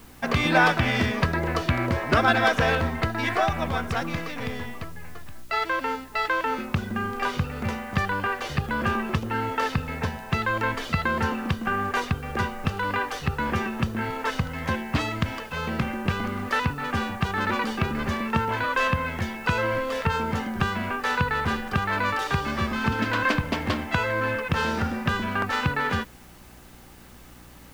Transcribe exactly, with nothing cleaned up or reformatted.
La vie, non mademoiselle, il faut comprendre ça qui finit.